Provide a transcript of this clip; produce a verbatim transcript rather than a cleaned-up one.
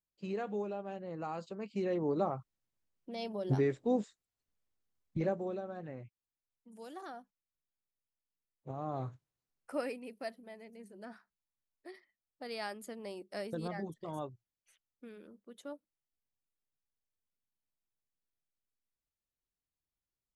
खीरा बोला मैंने, लास्ट में खीरा ही बोला। नहीं बोला। बेवकूफ। खीरा बोला मैंने। बोला। हाँ। कोई नहीं, पर मैंने नहीं सुना। पर ये आंसर नहीं, अ, चल ये मैं आंसर पूछता है। हूँ अब। हम्म, पूछो।